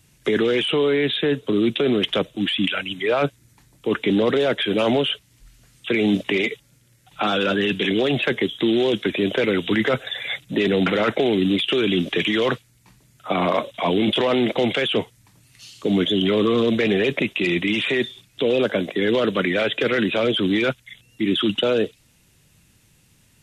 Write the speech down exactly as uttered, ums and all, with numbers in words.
pero eso es el producto de nuestra pusilanimidad, porque no reaccionamos frente a la desvergüenza que tuvo el presidente de la República de nombrar como ministro del Interior a, a un truán confeso, como el señor Benedetti, que dice toda la cantidad de barbaridades que ha realizado en su vida y resulta de